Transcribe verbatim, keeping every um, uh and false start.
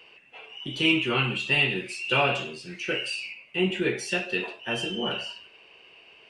He came to understand its dodges and tricks, and to accept it as it was.